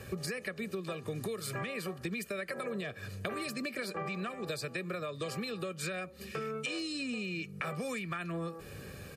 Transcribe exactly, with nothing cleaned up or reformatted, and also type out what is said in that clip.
dotzè capítol del concurs més optimista de Catalunya. Avui és dimecres dinou de setembre del dos mil dotze i avui, Manu,